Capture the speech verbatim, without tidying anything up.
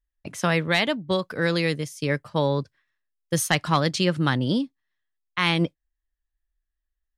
So I read a book earlier this year called The Psychology of Money. And